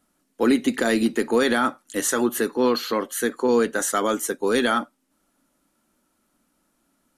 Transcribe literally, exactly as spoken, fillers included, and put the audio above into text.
politika egiteko era, ezagutzeko, sortzeko eta zabaltzeko era,